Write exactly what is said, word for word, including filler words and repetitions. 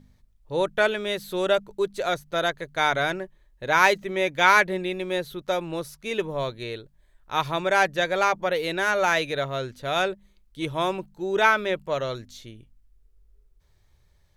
होटलमे शोरक उच्च स्तरक कारण रातिमे गाढ़ निन्नमे सूतब मोश्किल भऽ गेल आ हमरा जगला पर एना लागि रहल छल कि हम कूड़ामे पड़ल छी।